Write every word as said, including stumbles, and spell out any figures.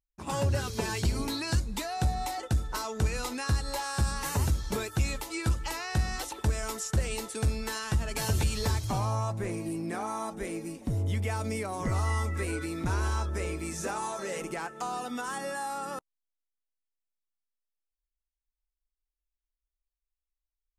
Hold up now, you look good, I will not lie. But if you ask where I'm staying tonight, I gotta be like, oh baby, no baby, you got me all wrong baby. My baby's already got all of my love.